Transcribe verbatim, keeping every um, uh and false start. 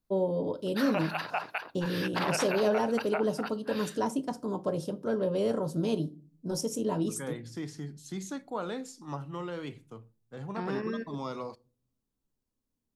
o en uno. Eh, no sé, voy a hablar de películas un poquito más clásicas, como por ejemplo El bebé de Rosemary. No sé si la Ok, viste. sí, sí, sí sé cuál es, más no la he visto. Es una película Ah, como de los